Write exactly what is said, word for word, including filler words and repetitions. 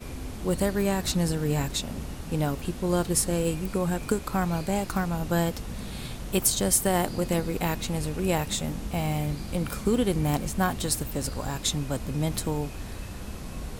with every action is a reaction. You know, people love to say you go have good karma, bad karma, but it's just that with every action is a reaction, and included in that is not just the physical action, but the mental